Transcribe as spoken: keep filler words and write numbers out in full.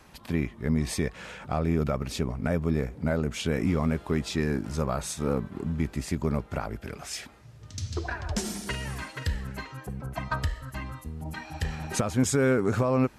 tri emisije, ali odabrat ćemo najbolje, najlepše i one koji će za vas biti sigurno pravi prilazi. Sasvim se hvala na